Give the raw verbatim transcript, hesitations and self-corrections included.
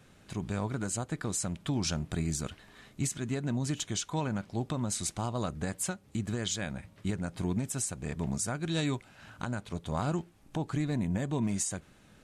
centru Beograda zatekao sam tužan prizor. Ispred jedne muzičke škole na klupama su spavala deca i dve žene, jedna trudnica sa bebom u zagrljaju, a na trotoaru, pokriveni nebom i sa